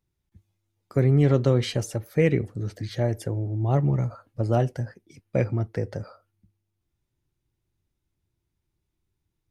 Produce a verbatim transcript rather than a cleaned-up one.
Корінні родовища сапфирів зустрічаються в мармурах, базальтах і пегматитах.